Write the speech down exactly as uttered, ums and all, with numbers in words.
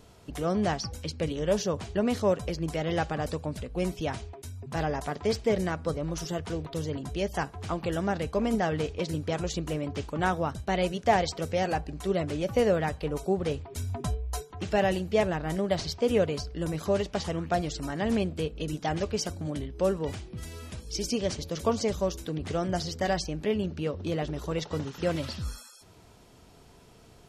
Microondas, es peligroso, lo mejor es limpiar el aparato con frecuencia. Para la parte externa podemos usar productos de limpieza, aunque lo más recomendable es limpiarlo simplemente con agua, para evitar estropear la pintura embellecedora que lo cubre. Y para limpiar las ranuras exteriores, lo mejor es pasar un paño semanalmente, evitando que se acumule el polvo. Si sigues estos consejos, tu microondas estará siempre limpio y en las mejores condiciones.